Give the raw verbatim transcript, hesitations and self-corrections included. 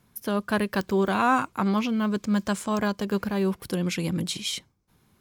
To karykatura, a może nawet metafora tego kraju, w którym żyjemy dziś.